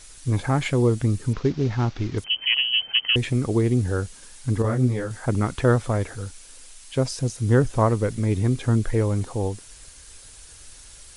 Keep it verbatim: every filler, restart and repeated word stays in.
Natasha would have been completely happy if the situation awaiting her and drawing near had not terrified her, just as the mere thought of it made him turn pale and cold.